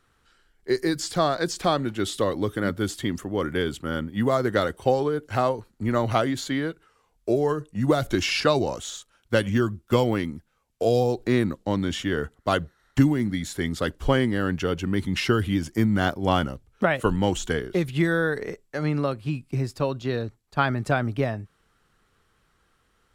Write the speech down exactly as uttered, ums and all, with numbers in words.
It's time. It's time to just start looking at this team for what it is, man. You either got to call it how you know how you see it, or you have to show us that you're going all in on this year by doing these things, like playing Aaron Judge and making sure he is in that lineup right. for most days. If you're, I mean, look, he has told you time and time again,